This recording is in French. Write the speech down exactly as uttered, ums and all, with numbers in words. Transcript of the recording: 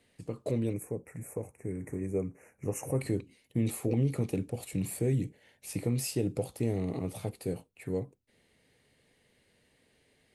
je sais pas combien de fois plus forte que, que les hommes. Genre, je crois que une fourmi, quand elle porte une feuille, c'est comme si elle portait un, un tracteur, tu vois.